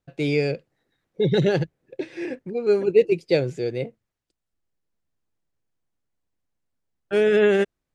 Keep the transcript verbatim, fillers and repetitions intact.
っていう部分も出てきちゃうんですよね。うーん。